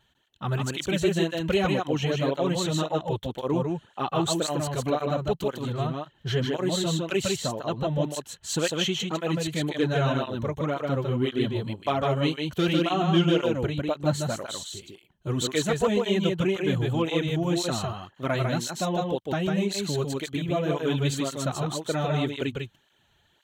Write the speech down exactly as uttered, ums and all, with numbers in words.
Americký prezident priamo požiadal Morrisona o podporu a austrálska vláda potvrdila, že Morrison pristal o pomoc svedčiť americkému generálnemu prokurátorovi Williamu Barrovi, ktorý má Müllerov prípad na starosti. Ruské zapojenie do priebehu volieb v ú es á vraj nastalo po tajnej schôdzke bývalého veľvyslanca Austrálie pri